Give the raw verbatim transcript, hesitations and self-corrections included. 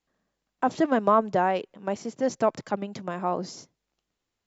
after my mom died my sister stopped coming to my house